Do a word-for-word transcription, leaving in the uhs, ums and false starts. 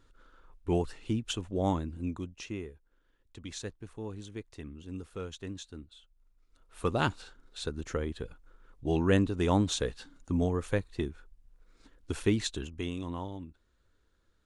brought heaps of wine and good cheer, to be set before his victims in the first instance. For that, said the traitor, will render the onset the more effective, the feasters being unarmed.